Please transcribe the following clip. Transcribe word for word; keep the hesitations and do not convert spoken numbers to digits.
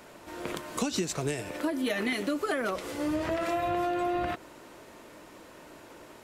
火事ですかね。火事やね。どこやろ。